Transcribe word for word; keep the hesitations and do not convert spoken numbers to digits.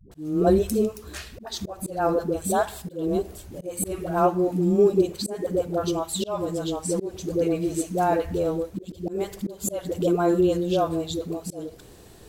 marítimo. Acho que pode ser algo a pensar futuramente. É sempre algo muito interessante até para os nossos jovens, os nossos alunos poderem visitar aquele equipamento que estou certa que a maioria dos jovens do concelho